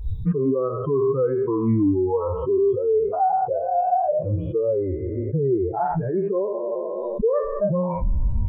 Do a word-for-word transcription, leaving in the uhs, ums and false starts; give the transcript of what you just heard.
We are so sorry for you. I'm so sorry about that. I'm sorry. Hey, ah, dari tu.